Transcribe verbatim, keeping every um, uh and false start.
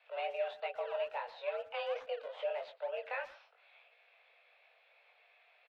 medios de comunicación e instituciones públicas